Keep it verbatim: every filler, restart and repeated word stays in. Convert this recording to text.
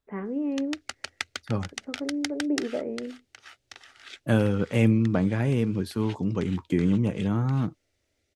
Tháng ấy em. Trời. Sao vẫn vẫn bị vậy? Ờ, em bạn gái em hồi xưa cũng bị một chuyện giống vậy đó.